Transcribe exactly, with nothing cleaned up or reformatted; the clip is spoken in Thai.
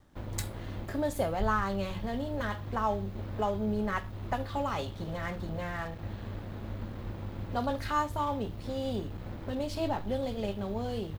คือมันเสียเวลาไงแล้วนี่นัดเราเรามีนัดตั้งเท่าไหร่กี่งานกี่งานแล้วมันค่าซ่อมอีกพี่มันไม่ใช่แบบเรื่องเล็กๆนะเว้ย